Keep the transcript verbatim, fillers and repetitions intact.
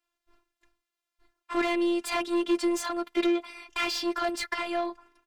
후람이 자기 기준 성읍들을 다시 건축하여